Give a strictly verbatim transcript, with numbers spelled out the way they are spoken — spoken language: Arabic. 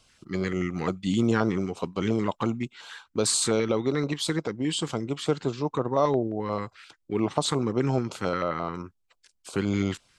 من المؤديين يعني المفضلين لقلبي. بس لو جينا نجيب سيرة أبي يوسف هنجيب سيرة الجوكر بقى و... واللي حصل ما بينهم في في ال...